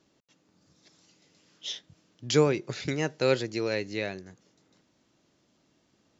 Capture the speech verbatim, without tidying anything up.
джой у меня тоже дела идеально